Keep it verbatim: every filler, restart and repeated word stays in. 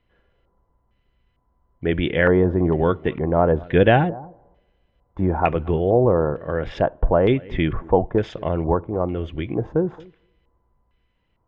Maybe areas in your work that you're not as good at. Do you have a goal or, or a set play to focus on working on those weaknesses?